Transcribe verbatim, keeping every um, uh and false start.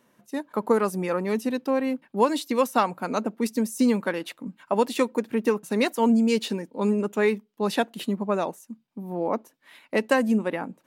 какой размер у него территории. Вот, значит, его самка, она, допустим, с синим колечком. А вот еще какой-то прилетел самец, он не меченый, он на твоей площадке еще не попадался. Вот. Это один вариант.